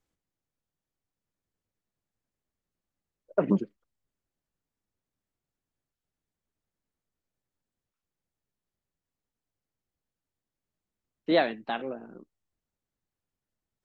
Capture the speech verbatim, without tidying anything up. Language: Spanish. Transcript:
Sí, aventarla.